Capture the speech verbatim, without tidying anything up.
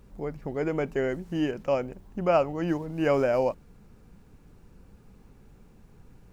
ปกติผมก็จะมาเจอพี่ตอนเนี้ยที่บ้านผมก็อยู่คนเดียวแล้วอ่ะ